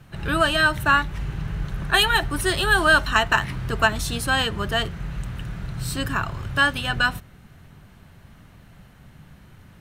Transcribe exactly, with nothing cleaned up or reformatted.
如果要发啊，因为不是因为我有排版的关系，所以我在思考到底要不要。